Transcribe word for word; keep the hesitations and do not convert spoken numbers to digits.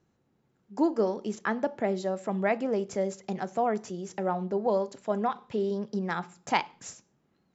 Google is under pressure from regulators and authorities around the world for not paying enough tax.